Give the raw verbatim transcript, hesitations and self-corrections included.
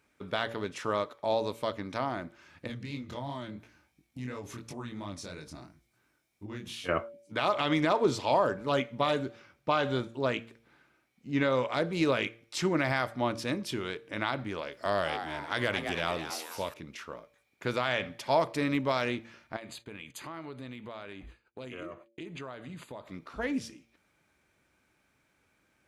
the back of a truck all the fucking time and being gone, you know, for three months at a time, which yeah. that, I mean, that was hard. Like by the, by the, like, you know, I'd be like two and a half months into it and I'd be like, all right, man, I got to get out of this fucking truck. Cause I hadn't talked to anybody. I hadn't spent any time with anybody. Like yeah. it, it'd drive you fucking crazy.